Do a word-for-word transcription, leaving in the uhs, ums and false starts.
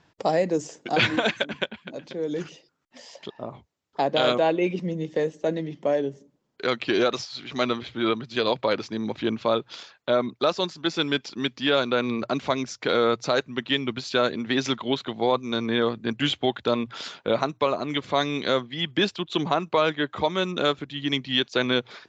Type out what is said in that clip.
Beides anbieten, natürlich. Klar. Ja, da, ähm, da lege ich mich nicht fest, dann nehme ich beides. Okay, ja, das, ich meine, ich will damit sicher auch beides nehmen, auf jeden Fall. Ähm, lass uns ein bisschen mit, mit dir in deinen Anfangszeiten beginnen. Du bist ja in Wesel groß geworden, in, in Duisburg dann äh, Handball angefangen. Äh, wie bist du zum Handball gekommen? Äh, für diejenigen, die jetzt deine